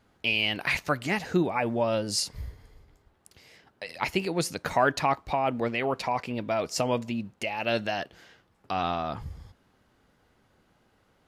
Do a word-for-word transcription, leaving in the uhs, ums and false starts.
and I forget who I was. I think it was the Card Talk pod where they were talking about some of the data that uh,